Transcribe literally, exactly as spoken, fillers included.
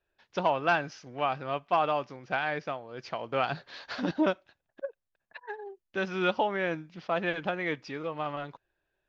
这好烂俗啊！什么霸道总裁爱上我的桥段，但是后面就发现他那个节奏慢慢